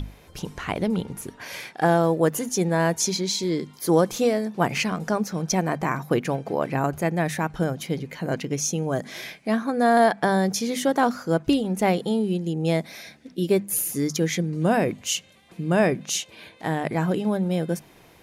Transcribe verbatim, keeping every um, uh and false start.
品牌的名字。呃，我自己呢，其实是昨天晚上刚从加拿大回中国，然后在那儿刷朋友圈就看到这个新闻。然后呢，嗯、呃，其实说到合并，在英语里面一个词就是 merge，merge， 呃，然后英文里面有个